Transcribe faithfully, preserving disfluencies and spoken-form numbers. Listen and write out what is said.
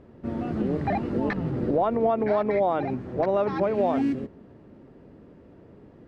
one one one one, one eleven point one.